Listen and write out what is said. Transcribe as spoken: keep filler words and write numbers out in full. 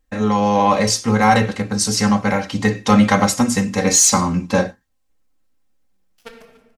poterlo esplorare perché penso sia un'opera architettonica abbastanza interessante.